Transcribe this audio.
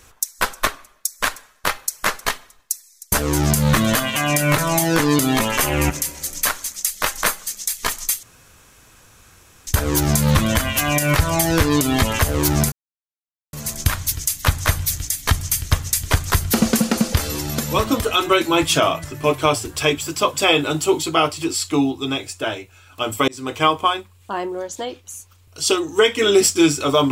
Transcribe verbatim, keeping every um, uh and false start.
Welcome to Unbreak My Chart, the podcast that tapes the top ten and talks about it at school the next day. I'm Fraser McAlpine. I'm Laura Snapes. So regular listeners of Unbreak